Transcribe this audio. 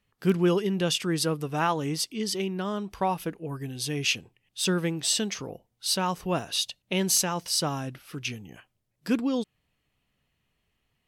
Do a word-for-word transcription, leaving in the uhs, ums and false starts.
Goodwill Industries of the Valleys is a nonprofit organization serving Central, Southwest, and Southside Virginia. Goodwill